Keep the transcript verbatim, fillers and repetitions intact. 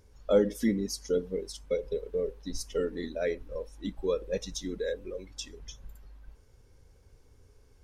Ardfin is traversed by the northeasterly line of equal latitude and longitude.